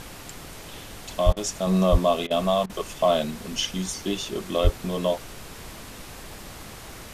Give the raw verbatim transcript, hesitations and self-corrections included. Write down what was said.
Travis kann Mariana befreien und schließlich bleibt nur noch